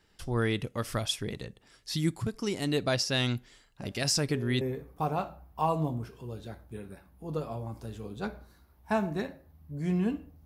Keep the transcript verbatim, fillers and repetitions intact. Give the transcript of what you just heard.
worried, or frustrated. So you quickly end it by saying, I guess I could read. Para almamış olacak bir de. O da avantajı olacak. Hem de günün